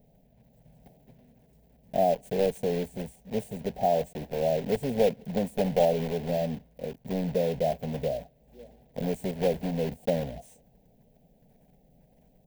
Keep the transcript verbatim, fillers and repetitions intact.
Alright, so let's say this is this is the power sweeper, right? This is what Vince Lombardi would run at Green Bay back in the day. Yeah. And this is what he made famous.